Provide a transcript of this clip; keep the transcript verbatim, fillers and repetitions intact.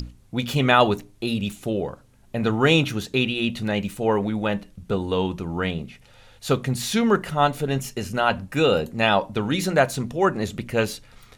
we came out with eighty-four. And the range was eighty-eight to ninety-four, and we went below the range. So consumer confidence is not good. Now, the reason that's important is because